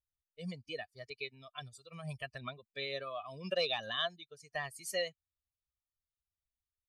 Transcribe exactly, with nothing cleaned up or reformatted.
Es mentira, fíjate que no, a nosotros nos encanta el mango, pero aún regalando y cositas así se